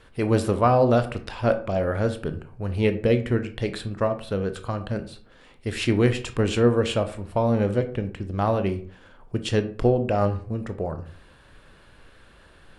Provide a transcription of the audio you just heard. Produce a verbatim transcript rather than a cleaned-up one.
It was the vial left at the hut by her husband, when he had begged her to take some drops of its contents, if she wished to preserve herself from falling a victim to the malady which had pulled down Winterbourne.